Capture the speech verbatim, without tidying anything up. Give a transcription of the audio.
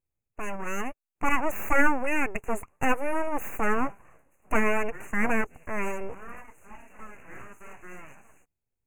by what? But it was so weird because everyone was so darn caught up on